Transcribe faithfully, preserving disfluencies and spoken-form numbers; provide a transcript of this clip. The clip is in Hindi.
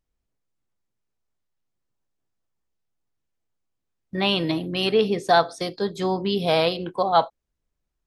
नहीं नहीं, मेरे हिसाब से तो जो भी है इनको आप